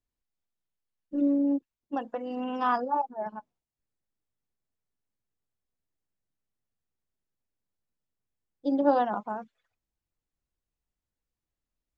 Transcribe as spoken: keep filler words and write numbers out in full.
อืมเหมือนเป็นงานแรกเลยอะค่ะอินเทอร์เหรอคะ